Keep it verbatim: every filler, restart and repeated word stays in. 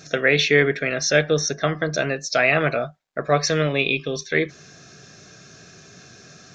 the ratio between a circle's circumference and its diameter approximately equals three